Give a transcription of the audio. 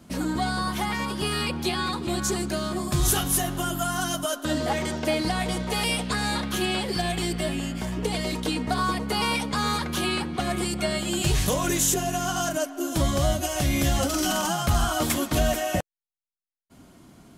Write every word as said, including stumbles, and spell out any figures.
हुआ है ये क्या मुझको, सबसे बगावत लड़ते लड़ते आंखें लड़ गई, दिल की बातें आंखें बढ़ गई, थोड़ी शरारत हो गई, अल्लाह माफ करे।